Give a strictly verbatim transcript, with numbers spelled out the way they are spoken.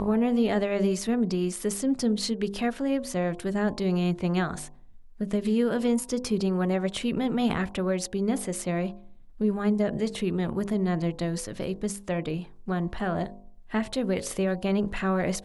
For one or the other of these remedies, the symptoms should be carefully observed without doing anything else. With the view of instituting whatever treatment may afterwards be necessary, we wind up the treatment with another dose of Apis thirty, one pellet, after which the organic power is